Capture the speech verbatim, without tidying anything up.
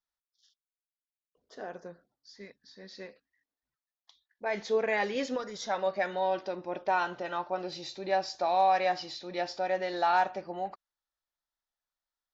Certo, sì, sì, sì. Beh, il surrealismo diciamo che è molto importante, no? Quando si studia storia, si studia storia dell'arte, comunque